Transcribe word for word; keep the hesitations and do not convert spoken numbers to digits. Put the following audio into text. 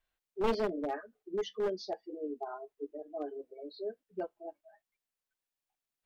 Més enllà, Lluís començà a fer minvar el poder de la noblesa i el clergat.